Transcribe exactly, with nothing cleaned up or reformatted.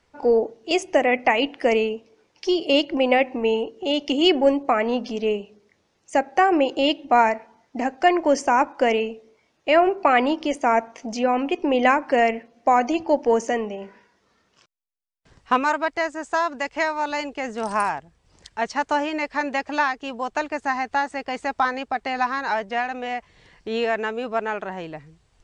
को इस तरह टाइट करें कि एक मिनट में एक ही बूंद पानी गिरे। सप्ताह में एक बार ढक्कन को साफ करें एवं पानी के साथ जीवामृत मिलाकर पौधे को पोषण दें। हमार बटे से सब देखे वाला इनके जोहार। अच्छा तो ही नेखन देखला कि बोतल के सहायता से कैसे पानी पटेला हन और जड़ में ये नमी बनल रही हन।